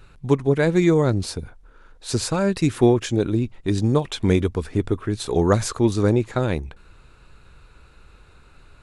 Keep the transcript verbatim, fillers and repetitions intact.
But whatever your answer, society fortunately is not made up of hypocrites or rascals of any kind.